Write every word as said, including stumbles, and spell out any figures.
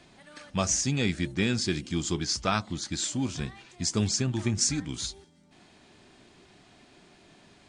mas sim a evidência de que os obstáculos que surgem estão sendo vencidos.